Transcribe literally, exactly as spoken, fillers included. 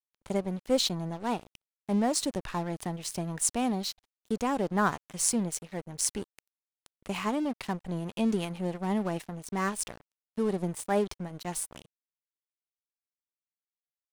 that had been fishing in the lake, and most of the pirates understanding Spanish, he doubted not as soon as he heard them speak. They had in their company an Indian who had run away from his master, who would have enslaved him unjustly.